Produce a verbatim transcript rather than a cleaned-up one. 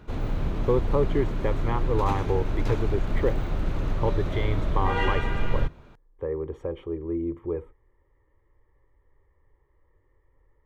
Both poachers that's not reliable because of this trick called the James Bond license plate. They would essentially leave with